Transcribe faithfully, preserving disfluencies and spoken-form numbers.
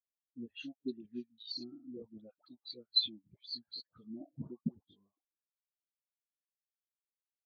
Le chant et les bénissants lors de la consolation du Saint-Sacrement au répertoire.